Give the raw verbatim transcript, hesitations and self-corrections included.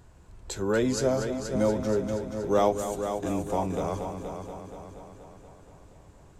Teresa, Mildred, Ralph and Vonda.